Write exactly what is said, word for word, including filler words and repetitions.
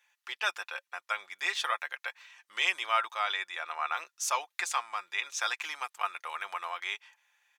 පිටතට නැත්නම් විදේශ රටකට මේ නිවාඩු කාලයේදී යනවා නම් සෞඛ්‍ය සම්බන්ධයෙන් සැලකිලිමත් වන්නට ඕනේ මොන වගේ